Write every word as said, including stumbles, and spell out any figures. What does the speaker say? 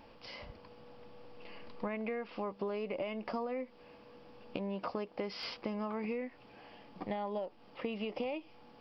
render for blade end color, and you click this thing over here. Now look, preview K.